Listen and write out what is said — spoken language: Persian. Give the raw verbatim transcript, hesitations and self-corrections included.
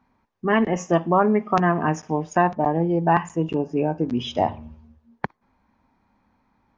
من استقبال میکنم از فرصت برای بحث جزئیات بیشتر.